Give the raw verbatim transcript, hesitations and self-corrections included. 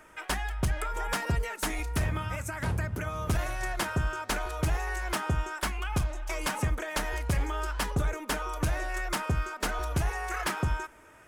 Todo me daña el sistema. Esa gata es problema, problema. Ella siempre es el tema. Tú eres un problema, problema.